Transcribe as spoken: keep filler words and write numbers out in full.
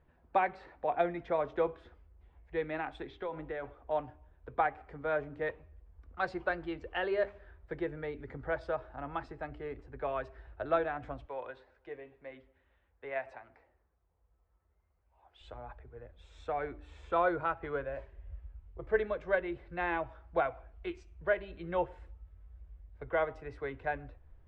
Bags by Only Charge Dubs for doing me an absolute storming deal on the bag conversion kit. Massive thank you to Elliot for giving me the compressor, and a massive thank you to the guys at Lowdown Transporters for giving me the air tank. Oh, I'm so happy with it, so, so happy with it. We're pretty much ready now. Well, it's ready enough for Gravity this weekend.